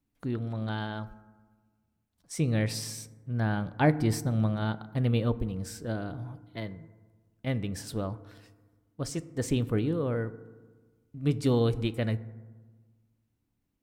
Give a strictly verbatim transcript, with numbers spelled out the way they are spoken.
yung mga singers ng artists ng mga anime openings uh, and endings as well. Was it the same for you or medyo hindi ka nag